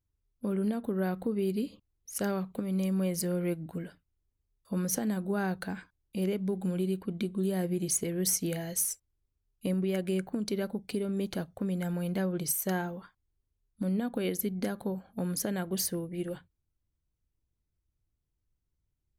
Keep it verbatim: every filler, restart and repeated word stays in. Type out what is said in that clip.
Olunaku lwakubiri ssaawa kkumi n'emu ez'olweggulo. Omusana gwaka era ebbugumu liri ku ddiguli abiri Celsius. Embuyaga ekuntira ku kilomita kkumi na mwenda buli ssaawa. Mu nnaku eziddako omusana gusuubirwa